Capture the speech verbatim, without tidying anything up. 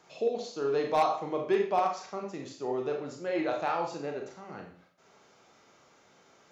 holster they bought from a big box hunting store that was made a thousand at a time.